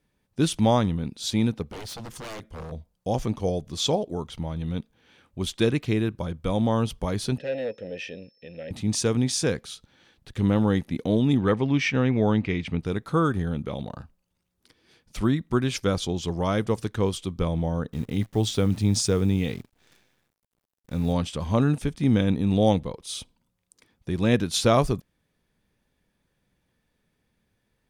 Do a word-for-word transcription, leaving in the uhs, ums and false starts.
This monument, seen at the base of the flagpole, often called the Salt Works Monument, was dedicated by Belmar's Bicentennial Commission in nineteen seventy-six to commemorate the only Revolutionary War engagement that occurred here in Belmar. Three British vessels arrived off the coast of Belmar in April seventeen seventy-eight and launched one hundred fifty men in longboats. They landed south of